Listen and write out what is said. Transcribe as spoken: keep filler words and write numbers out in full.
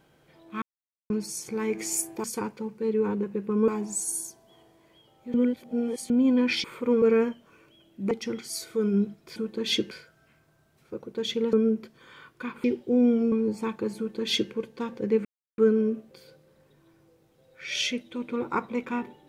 la extasat o perioadă pe pământ. E mulțumină și frumără de cel sfânt, făcută și, făcută și lăsând, ca fi unza căzută și purtată de vânt. Și totul a plecat